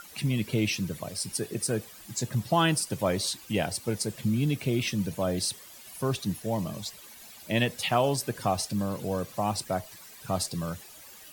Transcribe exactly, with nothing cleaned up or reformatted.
communication device. It's a, it's a, it's a compliance device, yes, but it's a communication device first and foremost. And it tells the customer or a prospect customer